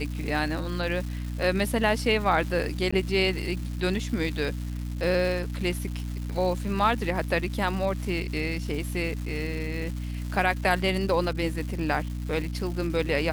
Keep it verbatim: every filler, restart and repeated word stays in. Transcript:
gerekiyor. Yani onları e, mesela şey vardı, Geleceğe Dönüş müydü? E, klasik o film vardır ya, hatta Rick and Morty e, şeysi e, karakterlerini de ona benzetirler. Böyle çılgın, böyle